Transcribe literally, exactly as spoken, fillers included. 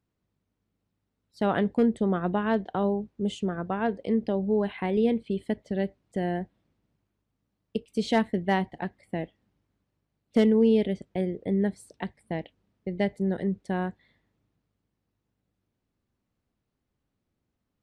سواء كنتوا مع بعض أو مش مع بعض، أنت وهو حاليا في فترة اكتشاف الذات أكثر، تنوير النفس أكثر، بالذات أنه أنت